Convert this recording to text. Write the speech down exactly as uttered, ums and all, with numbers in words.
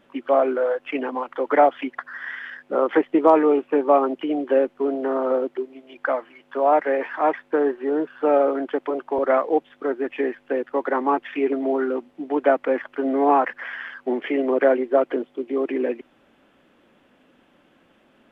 festival cinematografic. Festivalul se va întinde până duminica viitoare. Astăzi însă, începând cu ora optsprezece, este programat filmul Budapest Noir, un film realizat în studiourile